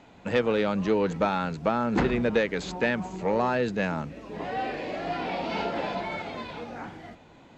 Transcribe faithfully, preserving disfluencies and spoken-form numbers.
heavily on George Barnes. Barnes hitting the deck as Stamp flies down.